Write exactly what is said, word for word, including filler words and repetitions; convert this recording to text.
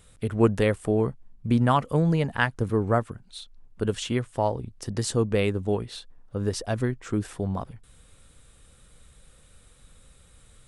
It would, therefore, be not only an act of irreverence, but of sheer folly to disobey the voice of this ever-truthful mother.